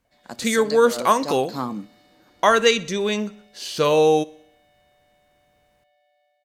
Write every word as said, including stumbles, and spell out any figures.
to your worst uncle, are they doing so